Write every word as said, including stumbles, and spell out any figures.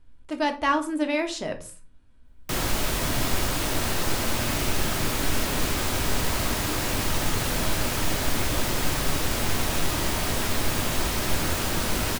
They've got thousands of airships.